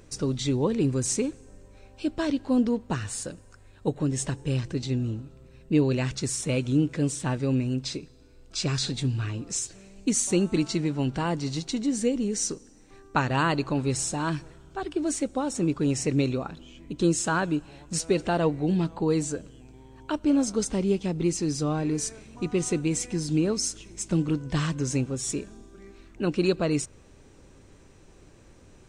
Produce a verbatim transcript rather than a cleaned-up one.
Estou de olho em você? Repare quando passa, ou quando está perto de mim. Meu olhar te segue incansavelmente. Te acho demais, e sempre tive vontade de te dizer isso. Parar e conversar para que você possa me conhecer melhor e, quem sabe, despertar alguma coisa. Apenas gostaria que abrisse os olhos e percebesse que os meus estão grudados em você. Não queria parecer